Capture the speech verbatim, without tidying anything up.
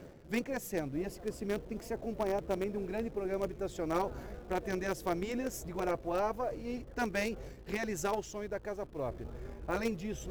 vem crescendo e esse crescimento tem que se acompanhar também de um grande programa habitacional para atender as famílias de Guarapuava e também realizar o sonho da casa própria. Além disso,